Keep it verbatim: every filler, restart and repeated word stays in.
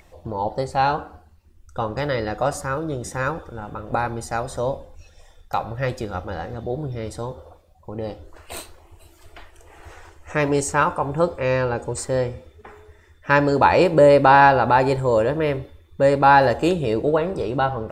một tới sáu. Còn cái này là có sáu nhân sáu là bằng ba mươi sáu số. Cộng hai trường hợp này lại là bốn mươi hai số. Câu D. hai mươi sáu công thức A là câu C. hai mươi bảy B ba là ba dây thừa đó mấy em. B ba là ký hiệu của quán chỉ ba phần